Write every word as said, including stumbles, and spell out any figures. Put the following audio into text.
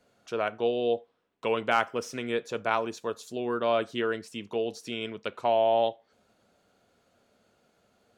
to that goal. Going back, listening it to Bally Sports Florida, hearing Steve Goldstein with the call.